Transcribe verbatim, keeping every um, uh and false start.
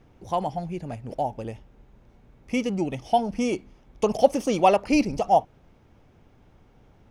เข้ามาห้องพี่ทำไมหนูออกไปเลยพี่จะอยู่ในห้องพี่จนครบสิบสี่วันแล้วพี่ถึงจะออก